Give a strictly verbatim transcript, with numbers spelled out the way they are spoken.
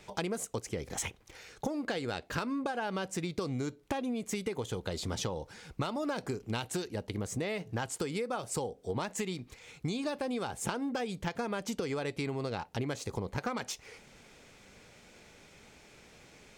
あります。お付き合いください。今回は神原祭りとぬったりについてご紹介しましょう。まもなく夏やってきますね。夏といえばそうお祭り。新潟には三大高町と言われているものがありまして、この高町